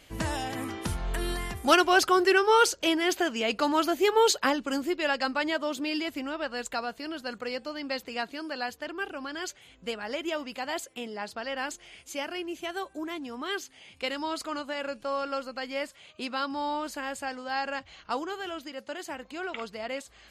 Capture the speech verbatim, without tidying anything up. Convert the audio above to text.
Bueno, pues continuamos en este día y como os decíamos al principio, la campaña dos mil diecinueve de excavaciones del proyecto de investigación de las termas romanas de Valeria ubicadas en Las Valeras se ha reiniciado un año más. Queremos conocer todos los detalles y vamos a saludar a uno de los directores arqueólogos de Ares